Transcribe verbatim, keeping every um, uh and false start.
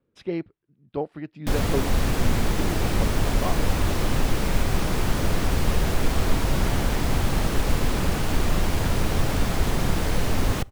Escape. Don't forget to use that code.